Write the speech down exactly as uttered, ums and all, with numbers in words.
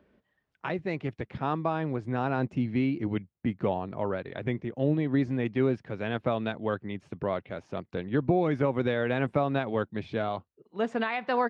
I think if the combine was not on T V, it would be gone already. I think the only reason they do is because N F L Network needs to broadcast something. Your boys over there at N F L Network, Michelle. Listen, I have to work